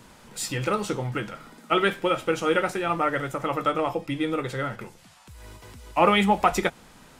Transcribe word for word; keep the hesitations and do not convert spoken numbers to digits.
Si el trato se completa, tal vez puedas persuadir a Castellano para que rechace la oferta de trabajo pidiéndole que se quede en el club. Ahora mismo Pachi